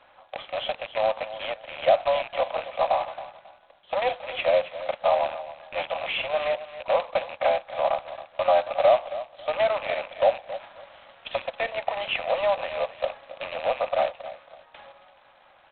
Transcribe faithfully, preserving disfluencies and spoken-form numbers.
услышать от него такие приятные и теплые слова. Самир встречает Картала. Между мужчинами вновь возникает ссора. Но на этот раз Самир уверен в том, что сопернику ничего не удается из него забрать.